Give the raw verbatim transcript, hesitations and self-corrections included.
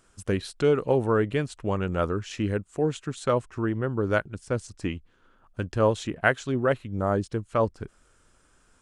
As they stood over against one another, she had forced herself to remember that necessity until she actually recognized and felt it.